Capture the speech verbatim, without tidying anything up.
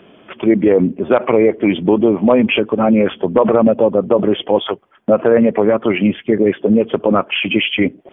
w trybie zaprojektuj, zbuduj. W moim przekonaniu jest to dobra metoda, dobry sposób. Na terenie powiatu żnińskiego jest to nieco ponad trzydzieści